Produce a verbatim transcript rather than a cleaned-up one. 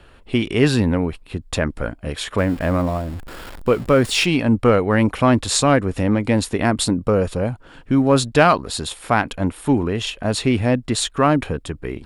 "He is in a wicked temper," exclaimed Emmeline. But both she and Bert were inclined to side with him against the absent Bertha, who was doubtless as fat and foolish as he had described her to be.